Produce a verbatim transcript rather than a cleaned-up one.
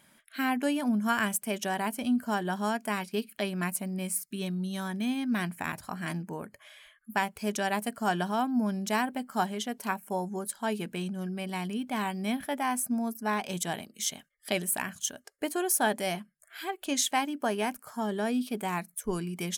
هر دوی اونها از تجارت این کالاها در یک قیمت نسبی میانه منفعت خواهند برد و تجارت کالاها منجر به کاهش تفاوت‌های بین‌المللی در نرخ دستمزد و اجاره میشه. خیلی سخت شد. به طور ساده هر کشوری باید کالایی که در تولیدش